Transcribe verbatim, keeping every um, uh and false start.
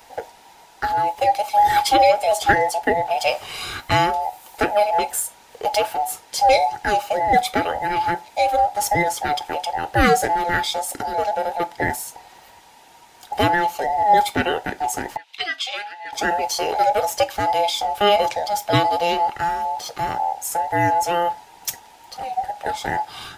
I think if you turn in those times up on your page, um, that really makes a difference. To me, I feel much better when I have even the smallest amount of weight on my brows and my lashes and a little bit of lip gloss. Then I feel much better about myself. And actually, I'm trying to do a little bit of stick foundation, very little, just blend it in, and um, some bronzer, take a brush out,